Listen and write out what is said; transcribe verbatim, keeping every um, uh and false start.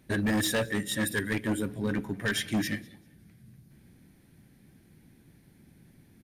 has been accepted since they're victims of political persecution.